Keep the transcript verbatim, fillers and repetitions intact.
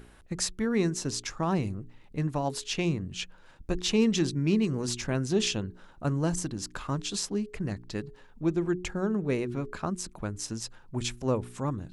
Experience as trying involves change, but change is meaningless transition unless it is consciously connected with the return wave of consequences which flow from it.